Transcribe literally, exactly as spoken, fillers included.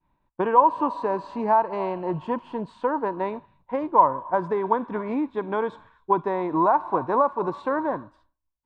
But it also says she had an Egyptian servant named Hagar. As they went through Egypt, notice what they left with. They left with a servant.